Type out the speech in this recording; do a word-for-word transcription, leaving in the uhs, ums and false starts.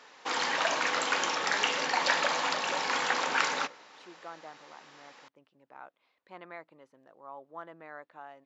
She had gone down to Latin America thinking about Pan-Americanism, that we're all one America, and